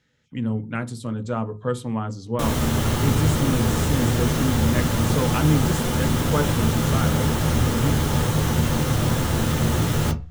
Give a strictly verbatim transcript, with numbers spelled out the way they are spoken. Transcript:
you know, not just on the job, but personalized as well. It just makes sense that you connect. So, I mean, just every question is